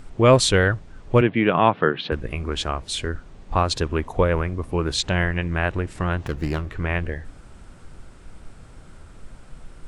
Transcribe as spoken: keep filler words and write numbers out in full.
"Well, sir, what have you to offer?" said the English officer, positively quailing before the stern and manly front of the young commander.